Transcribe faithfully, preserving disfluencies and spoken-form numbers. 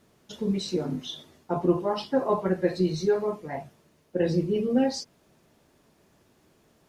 les comissions, a proposta o per decisió del ple, presidint-les